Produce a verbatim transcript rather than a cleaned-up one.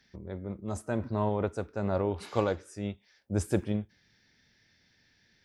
jakby następną receptę na ruch z kolekcji dyscyplin.